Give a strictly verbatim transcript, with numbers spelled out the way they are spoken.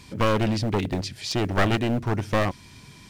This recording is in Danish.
Hvad er det ligesom, der identificerer? Du var lidt inde på det før.